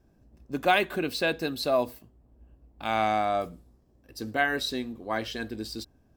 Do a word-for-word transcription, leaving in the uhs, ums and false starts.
the guy could have said to himself, uh, it's embarrassing, why should I enter this system?